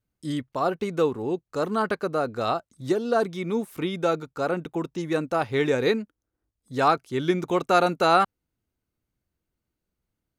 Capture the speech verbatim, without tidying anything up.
ಈ ಪಾರ್ಟಿದವ್ರು ಕರ್ನಾಟಕದಾಗ ಯಲ್ಲಾರ್ಗಿನೂ ಫ್ರೀದಾಗ್ ಕರೆಂಟ್ ಕೊಡ್ತೀವಿ ಅಂತ ಹೇಳ್ಯಾರೇನ್, ಯಾಕ್ ಯಲ್ಲಿಂದ್ ಕೊಡ್ತಾರಂತ.